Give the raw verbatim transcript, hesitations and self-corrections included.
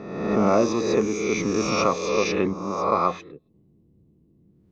allsozialistischen Wissenschaftsverständnis verhaftet.